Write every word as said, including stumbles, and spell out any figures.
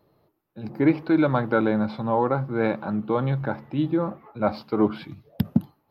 El Cristo y la Magdalena son obras de Antonio Castillo Lastruzzi.